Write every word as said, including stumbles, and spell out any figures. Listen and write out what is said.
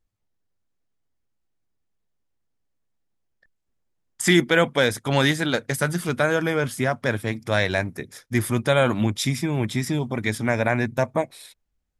Sí, pero pues, como dices, la- estás disfrutando de la universidad, perfecto, adelante. Disfrútala muchísimo, muchísimo, porque es una gran etapa